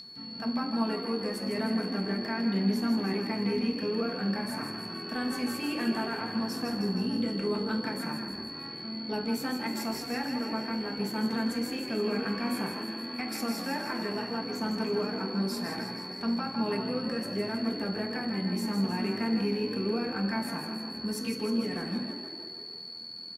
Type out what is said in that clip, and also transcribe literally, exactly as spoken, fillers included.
Tempat molekul gas jarang bertabrakan dan bisa melarikan diri keluar angkasa. Transisi antara atmosfer bumi dan ruang angkasa. Lapisan eksosfer merupakan lapisan transisi keluar angkasa. Eksosfer adalah lapisan terluar atmosfer, tempat molekul gas jarang bertabrakan dan bisa melarikan diri keluar angkasa, meskipun jarang.